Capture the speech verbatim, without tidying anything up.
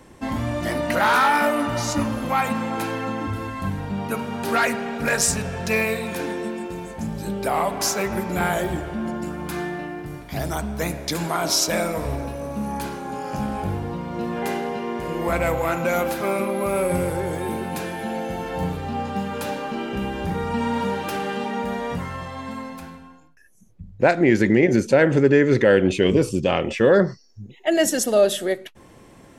And clouds of white, the bright blessed day, the dark sacred night. And I think to myself, what a wonderful world. That music means it's time for the Davis Garden Show. This is Don Shore. And this is Lois Richter.